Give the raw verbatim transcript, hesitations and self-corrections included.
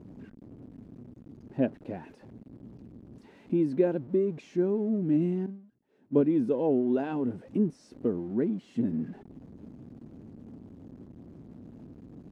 Hepcat. He's got a big show, man, but he's all out of inspiration.